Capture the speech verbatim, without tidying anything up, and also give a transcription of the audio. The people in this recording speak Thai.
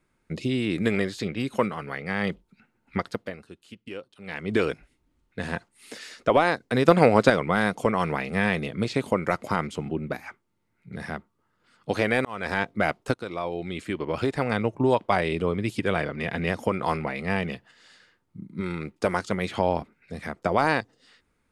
ที่หนึ่งในสิ่งที่คนอ่อนไหวง่ายมักจะเป็นคือคิดเยอะจนงานไม่เดินนะฮะแต่ว่าอันนี้ต้องทำความเข้าใจก่อนว่าคนอ่อนไหวง่ายเนี่ยไม่ใช่คนรักความสมบูรณ์แบบนะครับโอเคแน่นอนนะฮะแบบถ้าเกิดเรามีฟีลแบบว่าเฮ้ยทำงานลวกๆไปโดยไม่ได้คิดอะไรแบบนี้อันนี้คนอ่อนไหวง่ายเนี่ยจะมักจะไม่ชอบนะครับแต่ว่า